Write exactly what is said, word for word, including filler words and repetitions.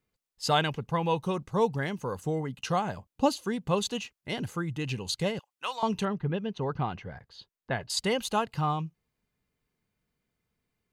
Sign up with promo code PROGRAM for a four-week trial, plus free postage and a free digital scale. No long-term commitments or contracts. That's Stamps dot com.